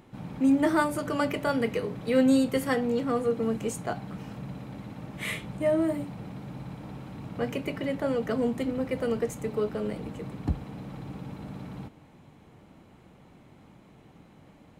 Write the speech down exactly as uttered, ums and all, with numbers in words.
みんな反則負けたんだけどよにんいてさんにん反則負けしたやばい。負けてくれたのか本当に負けたのかちょっとよくわかんないんだけど。